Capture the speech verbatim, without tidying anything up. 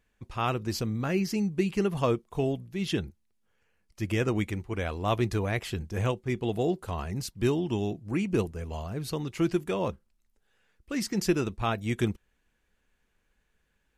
part of this amazing beacon of hope called Vision. Together we can put our love into action to help people of all kinds build or rebuild their lives on the truth of God. Please consider the part you can